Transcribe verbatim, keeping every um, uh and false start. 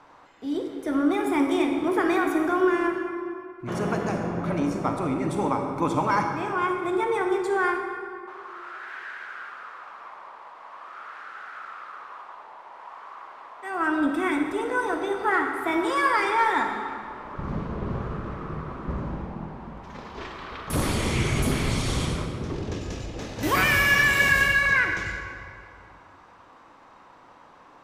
咦，怎么没有闪电？魔法没有成功吗？你这笨蛋，我看你一直把咒语念错吧，给我重来。没有啊，人家没有念错啊。大王，你看，天空有变化，闪电要来了。 啊！